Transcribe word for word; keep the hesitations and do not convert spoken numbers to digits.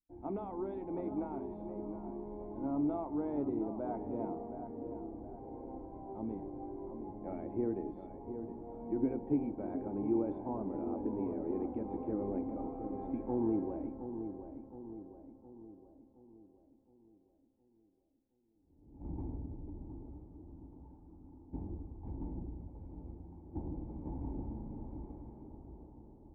I'm not ready to make nice, and I'm not ready to back down. I'm in. All right, here it is. You're gonna piggyback on a U S armored up in the area to get to Kirilenko. It's the only way.